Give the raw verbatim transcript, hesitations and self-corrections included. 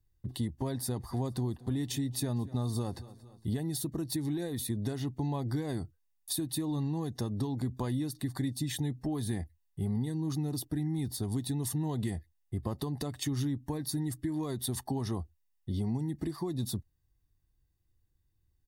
Крепкие пальцы обхватывают плечи и тянут назад. Я не сопротивляюсь и даже помогаю. Все тело ноет от долгой поездки в критичной позе, и мне нужно распрямиться, вытянув ноги, и потом так чужие пальцы не впиваются в кожу. Ему не приходится